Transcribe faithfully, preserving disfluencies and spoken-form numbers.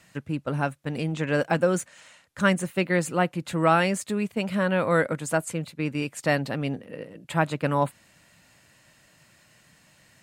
people have been injured. Are those kinds of figures likely to rise, do we think, Hannah, or, or does that seem to be the extent? I mean, uh, tragic and awful.